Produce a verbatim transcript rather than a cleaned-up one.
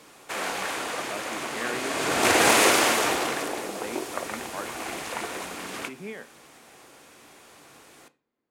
about the areas and they are imparted to hear.